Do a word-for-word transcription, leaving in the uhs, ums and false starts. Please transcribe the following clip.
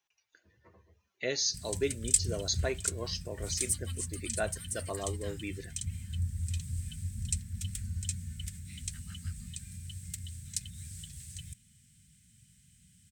És al bell mig de l'espai clos pel recinte fortificat de Palau del Vidre.